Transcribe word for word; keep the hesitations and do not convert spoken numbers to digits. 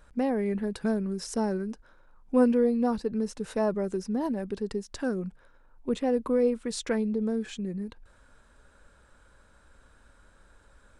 Mary in her turn was silent, wondering not at Mister Fairbrother's manner but at his tone, which had a grave restrained emotion in it.